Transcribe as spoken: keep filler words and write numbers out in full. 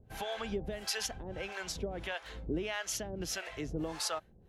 Former Juventus and England striker Lianne Sanderson is alongside.